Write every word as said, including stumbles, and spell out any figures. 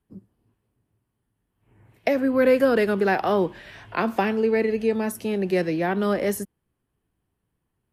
everywhere they go, they're going to be like, oh, I'm finally ready to get my skin together. Y'all know Essence